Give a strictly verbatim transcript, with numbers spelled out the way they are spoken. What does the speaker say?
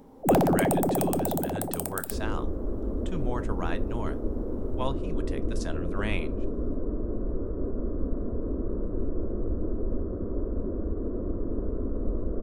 but directed two of his men to work south, two more to ride north, while he would take the center of the range.